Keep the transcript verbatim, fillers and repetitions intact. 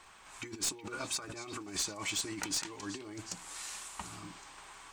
do this a little bit upside down for myself just so you can see what we're doing. Um,